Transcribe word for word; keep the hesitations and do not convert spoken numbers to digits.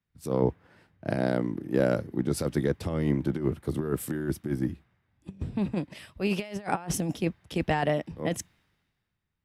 So, um, yeah, we just have to get time to do it because we're fierce busy. Well, you guys are awesome. Keep keep at it. Oh. It's